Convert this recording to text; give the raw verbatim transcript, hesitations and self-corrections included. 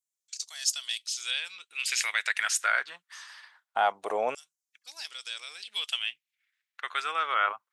que tu conhece também, que se quiser, não sei se ela vai estar aqui na cidade. A Bruna. Tu lembra dela, ela é de boa também. Qualquer coisa eu levo ela.